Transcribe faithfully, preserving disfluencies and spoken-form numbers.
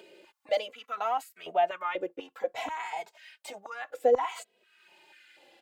Many people asked me whether I would be prepared to work for less.